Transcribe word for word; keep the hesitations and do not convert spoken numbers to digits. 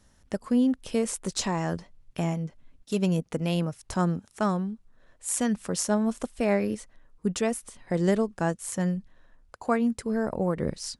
The queen kissed the child and, giving it the name of Tom Thumb, sent for some of the fairies, who dressed her little godson according to her orders.